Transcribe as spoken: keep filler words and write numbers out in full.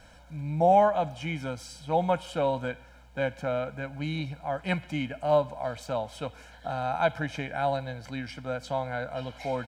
more of Jesus, so much so that that uh, that we are emptied of ourselves. So uh, I appreciate Alan and his leadership of that song. I, I look forward